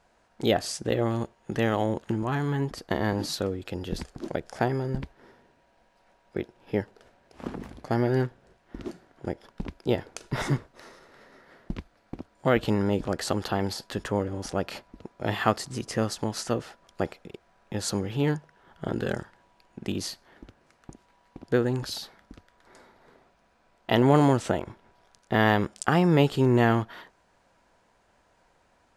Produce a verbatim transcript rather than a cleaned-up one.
yes, they're they're all environment, and so you can just like climb on them. Wait, here, climb on them, like yeah. Or I can make like sometimes tutorials like uh, how to detail small stuff, like uh, somewhere here under these buildings. And one more thing, um, I'm making now